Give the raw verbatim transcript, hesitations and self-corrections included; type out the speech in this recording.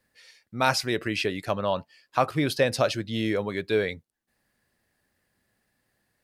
Massively appreciate you coming on. How can people stay in touch with you and what you're doing?